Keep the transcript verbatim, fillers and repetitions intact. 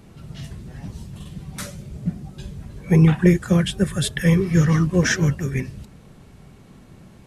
When you play cards the first time, you're almost sure to win.